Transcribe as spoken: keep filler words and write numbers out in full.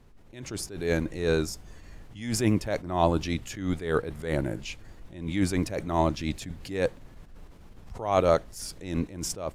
interested in is using technology to their advantage and using technology to get products and, and stuff